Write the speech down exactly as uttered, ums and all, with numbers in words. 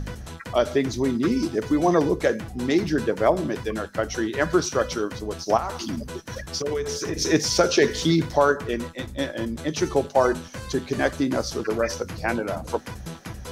uh, things we need. If we want to look at major development in our country, infrastructure is what's lacking. So it's it's it's such a key part and an integral part to connecting us with the rest of Canada.